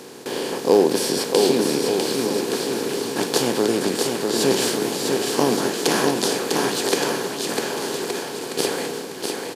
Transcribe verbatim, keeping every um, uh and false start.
Oh, this is Kiwi. I can't believe it. Search for it. Oh my God. Oh my God.